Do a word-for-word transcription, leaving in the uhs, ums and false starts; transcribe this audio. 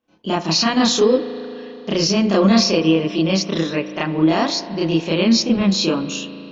La façana sud presenta una sèrie de finestres rectangulars de diferents dimensions.